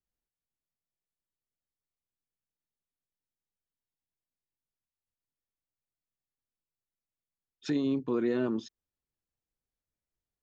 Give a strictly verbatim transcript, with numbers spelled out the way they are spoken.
Sí, podríamos.